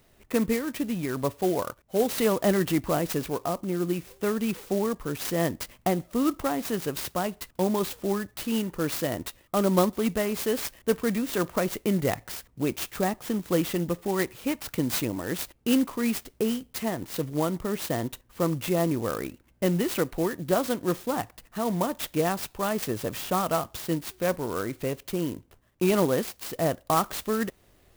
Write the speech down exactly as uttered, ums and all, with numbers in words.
Compared to the year before, wholesale energy prices were up nearly thirty-four percent, and food prices have spiked almost fourteen percent. On a monthly basis, the Producer Price Index, which tracks inflation before it hits consumers, increased eight-tenths of one percent from January. And this report doesn't reflect how much gas prices have shot up since February fifteenth. Analysts at Oxford